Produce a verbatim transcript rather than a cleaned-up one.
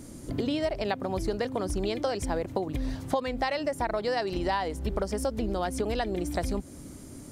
líder en la promoción del conocimiento del saber público, fomentar el desarrollo de habilidades y procesos de innovación en la administración